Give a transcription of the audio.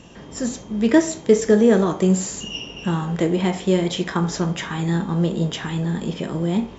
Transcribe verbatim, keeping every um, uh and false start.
So because basically a lot of things um, that we have here actually comes from China or made in China, if you're aware.